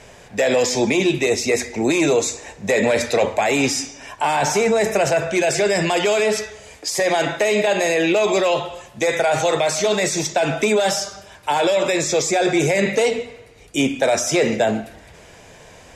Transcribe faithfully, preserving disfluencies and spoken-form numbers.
de los humildes y excluidos de nuestro país. Así nuestras aspiraciones mayores se mantengan en el logro de transformaciones sustantivas al orden social vigente y trasciendan